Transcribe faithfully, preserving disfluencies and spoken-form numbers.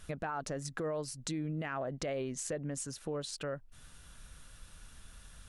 about as girls do nowadays," said Missus Forster.